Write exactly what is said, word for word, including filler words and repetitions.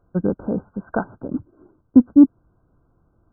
It tastes disgusting. It's